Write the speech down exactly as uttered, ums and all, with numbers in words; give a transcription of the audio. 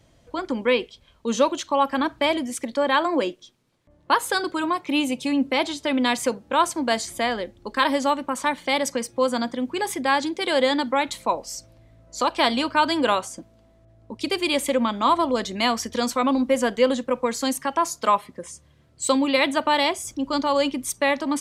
Quantum Break, o jogo te coloca na pele do escritor Alan Wake. Passando por uma crise que o impede de terminar seu próximo best-seller, o cara resolve passar férias com a esposa na tranquila cidade interiorana Bright Falls. Só que ali o caldo engrossa. O que deveria ser uma nova lua de mel se transforma num pesadelo de proporções catastróficas. Sua mulher desaparece, enquanto Alan Wake desperta uma